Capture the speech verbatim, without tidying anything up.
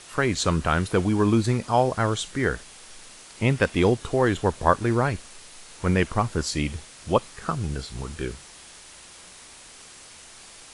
phrase sometimes that we were losing all our spirit, and that the old Tories were partly right when they prophesied what communism would do.